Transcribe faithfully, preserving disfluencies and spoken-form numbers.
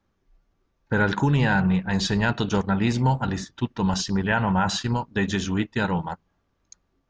Per alcuni anni ha insegnato giornalismo all'Istituto Massimiliano Massimo dei Gesuiti a Roma.